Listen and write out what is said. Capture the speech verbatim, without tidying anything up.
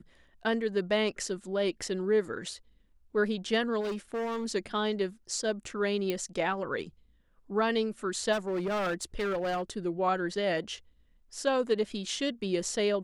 under the banks of lakes and rivers, where he generally forms a kind of subterraneous gallery, running for several yards parallel to the water's edge, so that if he should be assailed